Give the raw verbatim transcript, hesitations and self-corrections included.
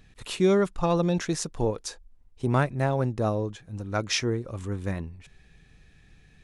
secure of parliamentary support, he might now indulge in the luxury of revenge.